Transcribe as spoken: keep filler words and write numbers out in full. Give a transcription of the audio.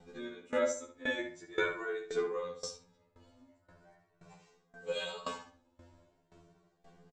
to dress the pig to get it ready to roast. Well,